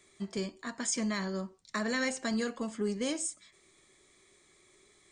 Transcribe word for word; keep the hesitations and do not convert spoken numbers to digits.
Apasionado, hablaba español con fluidez